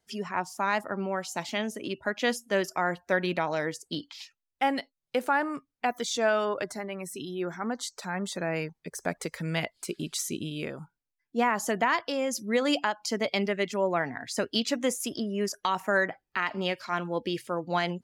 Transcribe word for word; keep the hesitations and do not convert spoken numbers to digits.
If you have five or more sessions that you purchase, those are thirty dollars each. And if I'm at the show attending a C E U, how much time should I expect to commit to each C E U? Yeah, so that is really up to the individual learner. So each of the C E Us offered at NeoCon will be for one